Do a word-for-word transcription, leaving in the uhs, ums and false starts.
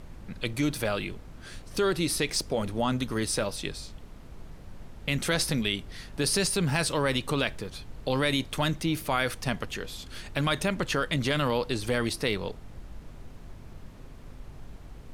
a good value, thirty-six point one degrees Celsius. Interestingly, the system has already collected already twenty-five temperatures, and my temperature in general is very stable.